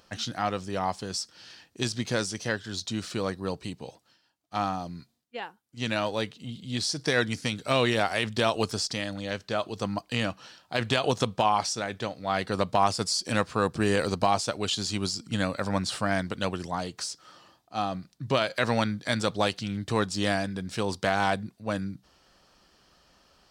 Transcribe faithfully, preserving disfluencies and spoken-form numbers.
action out of The Office is because the characters do feel like real people. Um, yeah. You know, like you sit there and you think, oh yeah, I've dealt with a Stanley. I've dealt with a, you know, I've dealt with the boss that I don't like, or the boss that's inappropriate, or the boss that wishes he was, you know, everyone's friend, but nobody likes. Um, but everyone ends up liking towards the end and feels bad when